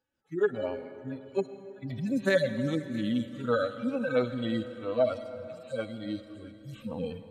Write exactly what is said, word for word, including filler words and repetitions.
Sure, though. I mean, look, he didn't say I wasn't going to use Twitter. Even that I was going to use Twitter less. I was going to use Twitter additionally.